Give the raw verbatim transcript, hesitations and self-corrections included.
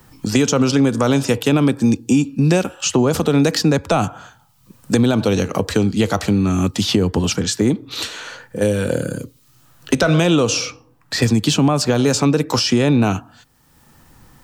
Δύο Champions League με τη Βαλένθια και ένα με την Ίντερ στο UEFA το ενενήντα έξι ενενήντα επτά. Δεν μιλάμε τώρα για, όποιον, για κάποιον τυχαίο ποδοσφαιριστή. Ε, ήταν μέλος της εθνικής ομάδας Γαλλίας Under είκοσι ένα